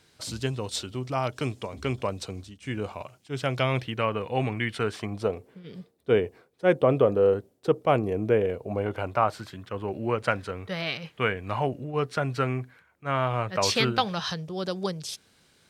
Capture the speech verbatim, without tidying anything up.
时间轴尺度拉得更短更短程级距就好了。就像刚刚提到的欧盟绿色新政，嗯，对，在短短的这半年内，我们有个很大的事情叫做乌俄战争，对对，然后乌俄战争那导致牵动了很多的问题，